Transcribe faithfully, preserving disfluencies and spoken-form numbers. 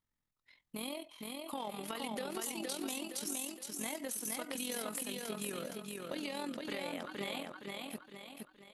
né? né? Como? Validando, Como? Validando os sentimentos, sentimentos, né? Dessa, né? Sua criança, criança interior, interior, olhando para ela, né? né?